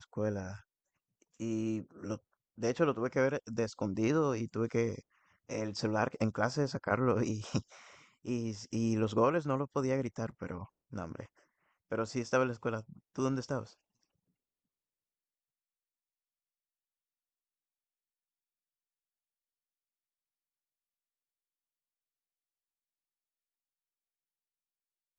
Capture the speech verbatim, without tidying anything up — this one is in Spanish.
escuela. Y lo, de hecho lo tuve que ver de escondido y tuve que el celular en clase sacarlo y, y, y los goles no los podía gritar, pero no, hombre. Pero sí estaba en la escuela. ¿Tú dónde estabas?